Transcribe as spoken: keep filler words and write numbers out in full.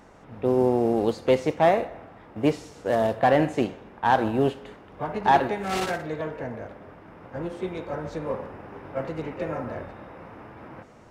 to specify this uh, currency are used. What is written on that legal tender? Have you seen the currency note? What is written on that?